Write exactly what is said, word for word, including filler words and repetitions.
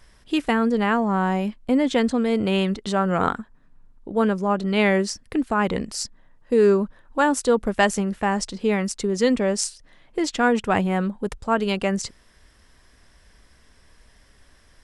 He found an ally in a gentleman named Jeanrot, one of Laudonniere's confidants, who, while still professing fast adherence to his interests, is charged by him with plotting against